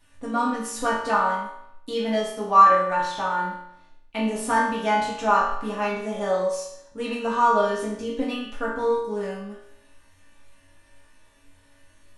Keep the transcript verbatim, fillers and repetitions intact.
The moments swept on, even as the water rushed on, and the sun began to drop behind the hills, leaving the hollows in deepening purple gloom.